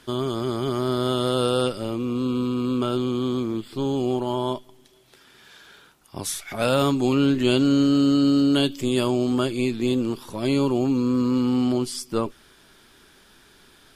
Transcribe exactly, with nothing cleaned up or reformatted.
منثورا أصحاب الجنة يومئذ خير مستقر